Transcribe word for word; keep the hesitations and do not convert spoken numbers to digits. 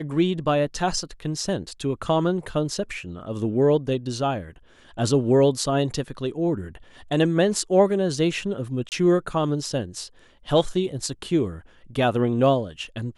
agreed by a tacit consent to a common conception of the world they desired, as a world scientifically ordered, an immense organization of mature common sense, healthy and secure, gathering knowledge and